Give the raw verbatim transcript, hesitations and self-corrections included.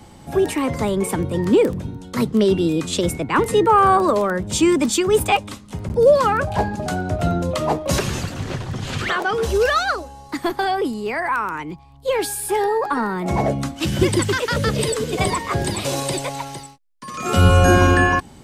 We try playing something new, like maybe chase the bouncy ball or chew the chewy stick. Or... how about Euro? Oh, you're on. You're so on.